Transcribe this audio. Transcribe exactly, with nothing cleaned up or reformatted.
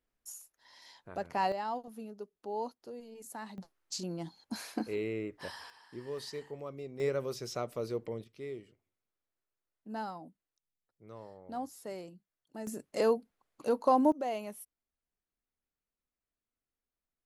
Aham. Bacalhau, vinho do Porto e sardinha. Eita. E você, como uma mineira, você sabe fazer o pão de queijo? Não, não Nossa. sei. Mas eu, eu como bem, assim.